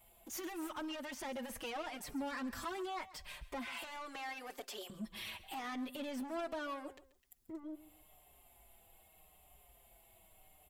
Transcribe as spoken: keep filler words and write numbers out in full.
Sort of on the other side of the scale, it's more, I'm calling it the Hail Mary with the team. And it is more about